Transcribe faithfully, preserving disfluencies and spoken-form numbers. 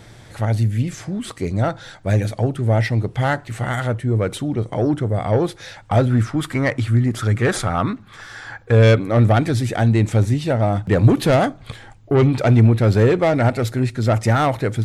quasi wie Fußgänger, weil das Auto war schon geparkt, die Fahrertür war zu, das Auto war aus, also wie Fußgänger, ich will jetzt Regress haben, äh, und wandte sich an den Versicherer der Mutter und an die Mutter selber. Da hat das Gericht gesagt, ja, auch der